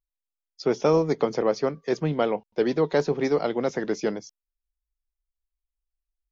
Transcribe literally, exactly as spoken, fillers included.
Su estado de conservación es muy malo, debido a que ha sufrido algunas agresiones.